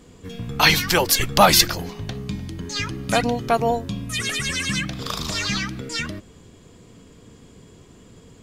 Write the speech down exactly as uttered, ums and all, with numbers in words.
I've built a bicycle! Pedal, pedal!